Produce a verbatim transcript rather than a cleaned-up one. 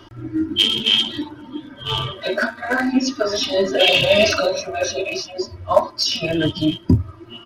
The current position is on various controversial issues of theology.